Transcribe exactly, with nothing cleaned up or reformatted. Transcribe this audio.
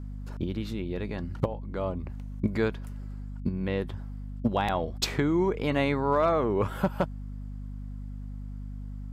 E D G yet again. Shotgun. Good. Mid. Wow. Two in a row.